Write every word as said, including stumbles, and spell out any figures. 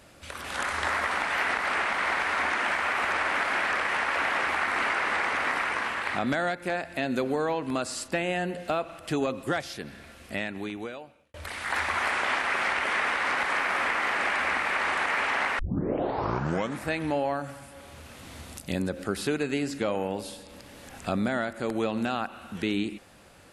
America and the world must stand up to aggression, and we will. One thing more, in the pursuit of these goals, America will not be